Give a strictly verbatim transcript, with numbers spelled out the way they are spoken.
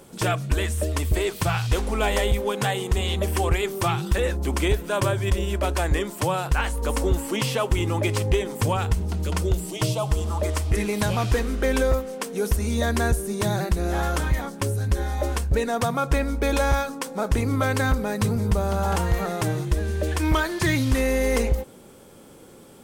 Jah bless ni favor. Nekula ya iwe na ine ni forever. Hey, together babiri bakanemfwa. Kakumfisha winonge chidemfwa. Kakumfisha winonge chidemfwa. Dili na mapempelo, yo siyana siyana. Bena ba mapempela, mabimba na manyumba. Manjine